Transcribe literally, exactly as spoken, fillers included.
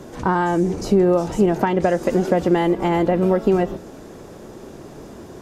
um, to you know find a better fitness regimen, and I've been working with